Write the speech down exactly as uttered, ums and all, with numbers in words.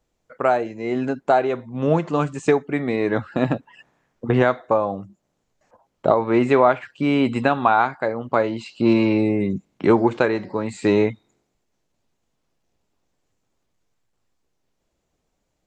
Pra ir, ele não estaria muito longe de ser o primeiro. O Japão. Talvez eu acho que Dinamarca é um país que eu gostaria de conhecer.